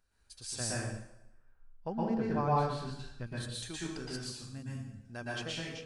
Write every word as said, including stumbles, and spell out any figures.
descend. Only the wisest and stupidest of men never change.